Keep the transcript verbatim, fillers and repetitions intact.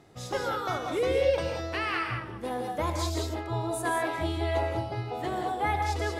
The vegetables are here. The vegetables